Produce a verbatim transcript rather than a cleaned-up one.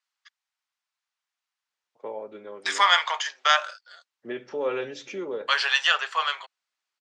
Pour donner envie. Des fois, même quand tu te bats. Mais pour euh, la muscu, ouais. Ouais, j'allais dire, des fois, même quand